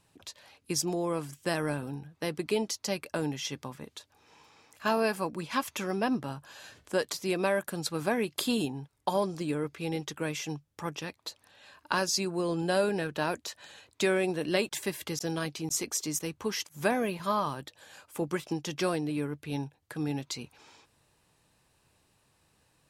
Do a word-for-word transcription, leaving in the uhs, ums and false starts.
is more of their own. They begin to take ownership of it. However, we have to remember that the Americans were very keen on the European integration project. As you will know, no doubt, during the late fifties and nineteen sixties, they pushed very hard for Britain to join the European community.